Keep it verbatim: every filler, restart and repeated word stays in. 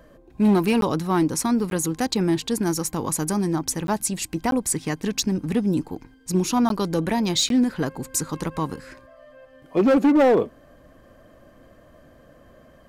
Mimo wielu odwołań do sądu w rezultacie mężczyzna został osadzony na obserwacji w szpitalu psychiatrycznym w Rybniku. Zmuszono go do brania silnych leków psychotropowych. Odlatywałem.